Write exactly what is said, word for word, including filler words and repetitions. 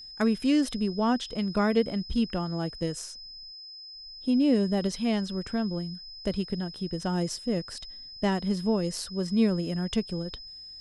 I refuse to be watched and guarded and peeped on like this." He knew that his hands were trembling, that he could not keep his eyes fixed, that his voice was nearly inarticulate.